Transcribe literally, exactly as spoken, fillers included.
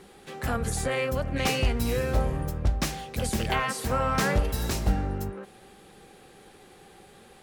Conversate with me and you, cause we asked for it.